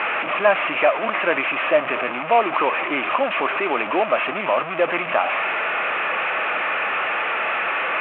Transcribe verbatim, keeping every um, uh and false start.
Plastica ultra resistente per l'involucro e confortevole gomma semimorbida per i tasti.